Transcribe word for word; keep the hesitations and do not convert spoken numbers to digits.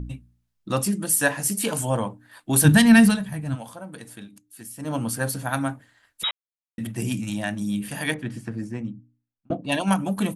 لطيف بس حسيت فيه افوره. وصدقني انا عايز اقول لك حاجه، انا مؤخرا بقيت في ال- في السينما المصريه بصفه عامه بتضايقني، يعني في حاجات بتستفزني. مم- يعني هم ممكن